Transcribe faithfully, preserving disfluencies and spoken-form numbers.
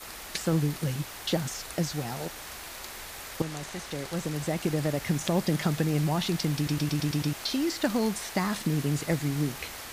absolutely just as well. When my sister was an executive at a consulting company in Washington, D C, she used to hold staff meetings every week.